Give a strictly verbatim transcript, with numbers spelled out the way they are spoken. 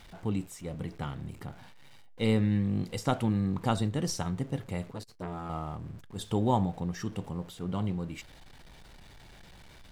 polizia britannica. E, è stato un caso interessante perché questa, questo uomo conosciuto con lo pseudonimo di